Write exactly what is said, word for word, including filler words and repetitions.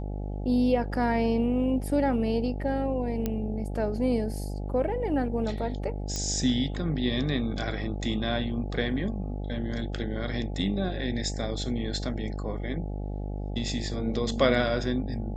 ¿Y acá en Sudamérica o en Estados Unidos corren en alguna parte? Sí, también en Argentina hay un premio, un premio, el premio de Argentina. En Estados Unidos también corren. Y sí, son dos paradas en, en